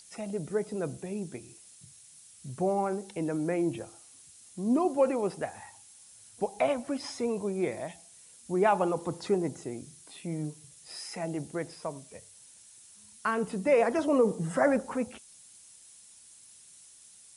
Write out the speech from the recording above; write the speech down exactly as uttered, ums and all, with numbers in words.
celebrating a baby born in a manger. Nobody was there. But every single year, we have an opportunity to celebrate something. And today, I just want to very quickly